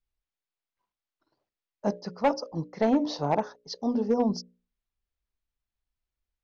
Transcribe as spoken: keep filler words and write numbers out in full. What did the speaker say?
It tekoart oan kreamsoarch is ûnderwilens.